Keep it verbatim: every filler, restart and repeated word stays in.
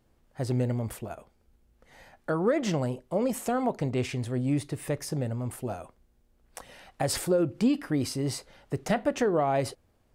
has a minimum flow. Originally, only thermal conditions were used to fix the minimum flow. As flow decreases, the temperature rise